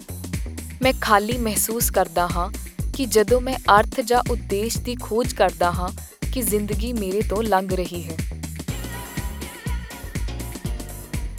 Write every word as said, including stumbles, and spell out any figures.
ਮੈਂ ਖਾਲੀ ਮਹਿਸੂਸ ਕਰਦਾ ਹਾਂ ਕਿ ਜਦੋਂ ਮੈਂ ਅਰਥ ਜਾਂ ਉਦੇਸ਼ ਦੀ ਖੋਜ ਕਰਦਾ ਹਾਂ ਕਿ ਜ਼ਿੰਦਗੀ ਮੇਰੇ ਤੋਂ ਲੰਘ ਰਹੀ ਹੈ।